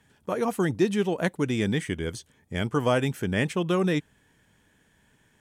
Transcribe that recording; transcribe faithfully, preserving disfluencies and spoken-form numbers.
by offering digital equity initiatives and providing financial donations.